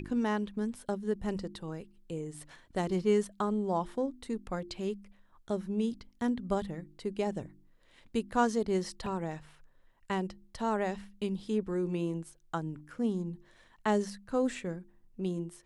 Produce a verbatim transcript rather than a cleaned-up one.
commandments of the Pentateuch is that it is unlawful to partake of meat and butter together, because it is taref, and taref in Hebrew means unclean, as kosher means